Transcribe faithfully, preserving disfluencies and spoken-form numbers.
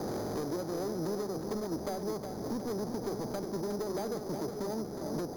El día de hoy, líderes comunitarios y políticos están pidiendo la destitución de